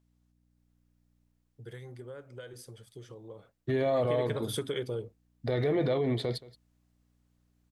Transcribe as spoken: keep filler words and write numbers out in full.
بريكنج باد، لا لسه ما شفتوش والله. يا احكي لي كده راجل، قصته ايه طيب؟ ده جامد قوي المسلسل.